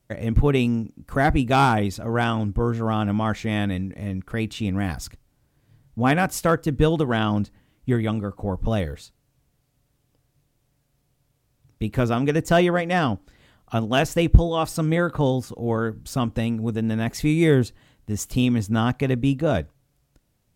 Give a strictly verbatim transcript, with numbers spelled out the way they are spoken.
and putting crappy guys around Bergeron and Marchand and, and Krejci and Rask? Why not start to build around your younger core players? Because I'm going to tell you right now, unless they pull off some miracles or something within the next few years, this team is not going to be good.